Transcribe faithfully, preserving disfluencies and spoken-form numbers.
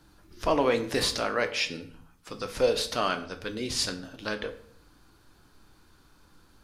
Following this direction, for the first time the Venetian led